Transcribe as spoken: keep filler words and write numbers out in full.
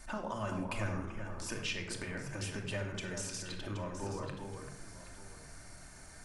"How are you, Cameron?" said Shakespeare, as the janitor assisted him on board.